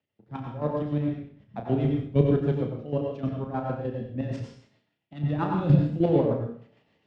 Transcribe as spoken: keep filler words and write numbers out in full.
We're kind of arguing. I believe Booker took a pull-up jumper out of it and missed. And down the floor,